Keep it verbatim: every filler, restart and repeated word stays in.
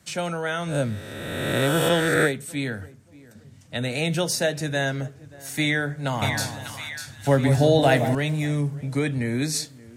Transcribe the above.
shone around them, they were filled with great fear. And the angel said to them, "Fear not, for behold, I bring you good news